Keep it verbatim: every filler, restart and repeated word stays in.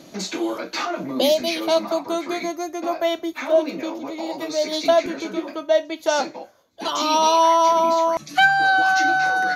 store a ton of movies baby and shows on Opera Free, go, go, go, go, baby, how do we know what all those sixteen tuners are doing? Simple. The T V activities for well, watching a program